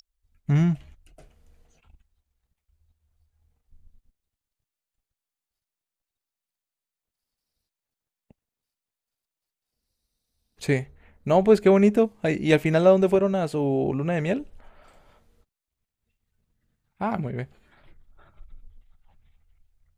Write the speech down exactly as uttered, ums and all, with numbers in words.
Mm. Sí. No, pues qué bonito. Ay, ¿y al final a dónde fueron a su luna de miel? Ah, muy bien.